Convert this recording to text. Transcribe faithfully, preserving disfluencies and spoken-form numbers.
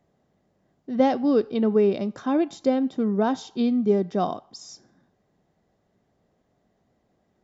that would in a way encourage them to rush in their jobs